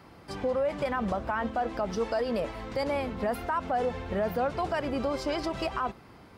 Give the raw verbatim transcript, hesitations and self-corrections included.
ચોરોએ તેના મકાન પર કબજો કરીને તેને રસ્તા પર રઝળતો કરી દીધો છે। જો કે આ